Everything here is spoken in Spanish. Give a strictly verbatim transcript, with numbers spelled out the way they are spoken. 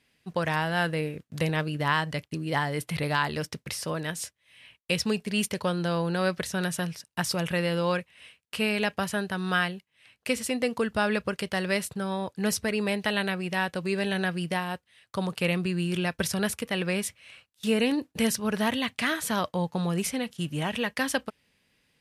temporada de, de Navidad, de actividades, de regalos, de personas. Es muy triste cuando uno ve personas a, a su alrededor que la pasan tan mal, que se sienten culpables porque tal vez no, no experimentan la Navidad o viven la Navidad como quieren vivirla. Personas que tal vez quieren desbordar la casa o, como dicen aquí, tirar la casa por